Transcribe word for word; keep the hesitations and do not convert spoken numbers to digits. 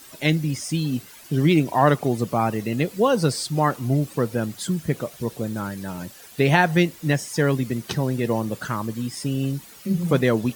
N B C was reading articles about it, and it was a smart move for them to pick up Brooklyn Nine-Nine. They haven't necessarily been killing it on the comedy scene mm-hmm. for their week